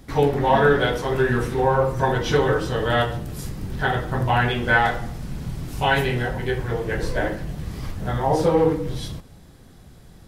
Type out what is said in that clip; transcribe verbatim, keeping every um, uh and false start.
cold water that's under your floor from a chiller, so that kind of combining that finding that we didn't really expect. And also,